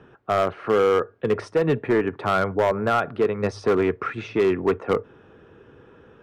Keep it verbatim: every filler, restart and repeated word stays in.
uh, for an extended period of time while not getting necessarily appreciated with her